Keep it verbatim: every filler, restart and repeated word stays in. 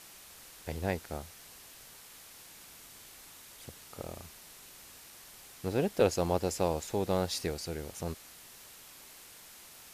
あ、いないか。そっか。それやったらさ、またさ、相談してよ、それは。そん